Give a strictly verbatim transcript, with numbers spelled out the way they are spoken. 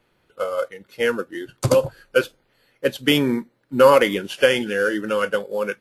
uh, in camera views. Well, that's, it's being naughty and staying there, even though I don't want it